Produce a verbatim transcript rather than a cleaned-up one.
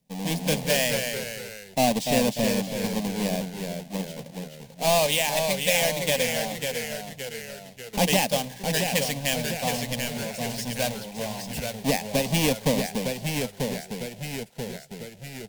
Mister Bang. Uh, the Sheriff and yeah, yeah, oh yeah, I think they are together. I get it. I get kissing him, kissing him. That was wrong. Yeah, but he of course, but he of course, but he of course, but he of course.